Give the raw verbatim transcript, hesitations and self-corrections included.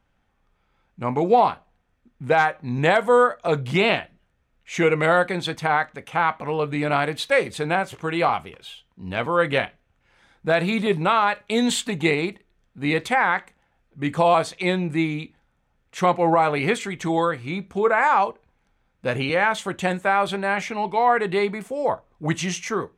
Number one, that never again should Americans attack the capital of the United States, and that's pretty obvious. Never again. That he did not instigate the attack because in the Trump O'Reilly history tour, he put out that he asked for ten thousand National Guard a day before, which is true.